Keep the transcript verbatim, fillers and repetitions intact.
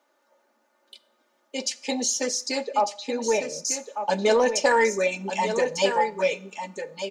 It consisted of two wings, a military wing and a naval wing.